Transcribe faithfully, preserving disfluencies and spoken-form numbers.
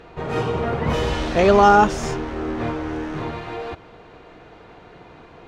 Alos.